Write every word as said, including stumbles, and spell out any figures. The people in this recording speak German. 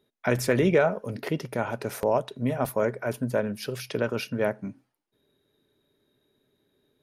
Als Verleger und Kritiker hatte Ford mehr Erfolg als mit seinen schriftstellerischen Werken.